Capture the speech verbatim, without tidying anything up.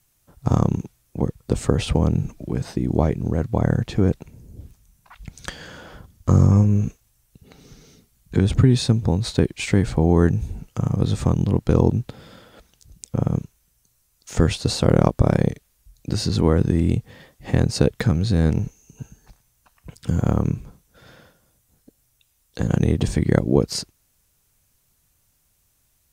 Um, the first one with the white and red wire to it. Um, it was pretty simple and sta- straightforward. Uh, it was a fun little build. Um, first to start out by, this is where the handset comes in. Um, and I needed to figure out what's